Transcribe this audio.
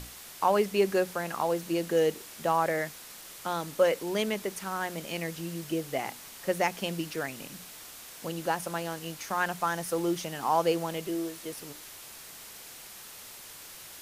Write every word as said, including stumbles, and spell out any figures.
always be a good friend, always be a good daughter, um, but limit the time and energy you give that, because that can be draining. When you got somebody on you trying to find a solution and all they want to do is just